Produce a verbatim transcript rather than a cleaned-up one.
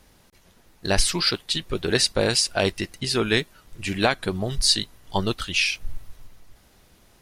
La souche type de l'espèce a été isolée du lac Mondsee en Autriche.